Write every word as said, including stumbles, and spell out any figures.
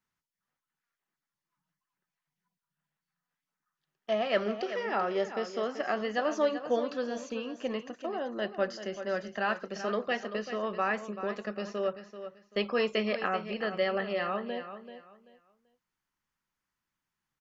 É, é muito real. E as pessoas, às vezes, elas vão em encontros assim, que nem tá falando, né? Pode ter esse negócio de tráfico, a pessoa não conhece a pessoa, vai, se encontra com a pessoa sem conhecer re- a vida dela real, né?